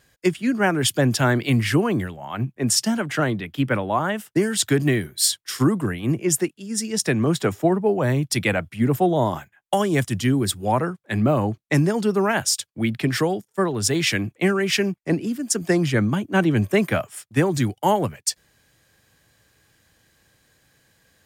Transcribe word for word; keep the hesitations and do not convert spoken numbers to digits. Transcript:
If you'd rather spend time enjoying your lawn instead of trying to keep it alive, there's good news. TruGreen is the easiest and most affordable way to get a beautiful lawn. All you have to do is water and mow, and they'll do the rest. Weed control, fertilization, aeration, and even some things you might not even think of. They'll do all of it.